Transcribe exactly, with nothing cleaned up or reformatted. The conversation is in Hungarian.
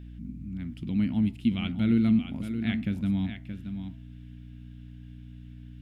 nem tudom, hogy amit kivált belőlem, azt elkezdem a, elkezdem a